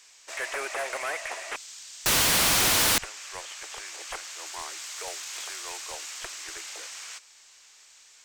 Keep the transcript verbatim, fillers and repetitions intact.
Two Tango Mike. Oscar two Tango Mike. Golf zero Golf two Victor.